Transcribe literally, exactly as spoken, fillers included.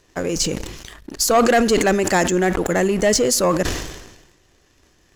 આવે છે। સો ગ્રામ જેટલા મેં કાજુના ટુકડા લીધા છે। સો ગ્રામ